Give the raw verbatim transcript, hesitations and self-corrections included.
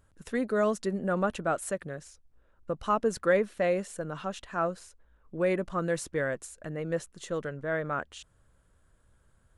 The three girls didn't know much about sickness, but Papa's grave face and the hushed house weighed upon their spirits, and they missed the children very much.